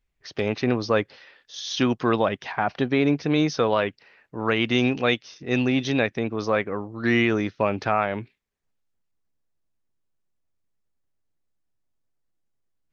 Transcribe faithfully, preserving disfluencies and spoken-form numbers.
expansion was like super like captivating to me. So like raiding like in Legion, I think was like a really fun time.